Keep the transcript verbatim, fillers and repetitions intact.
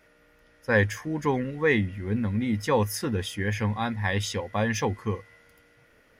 在初中为语文能力较次的学生安排小班授课。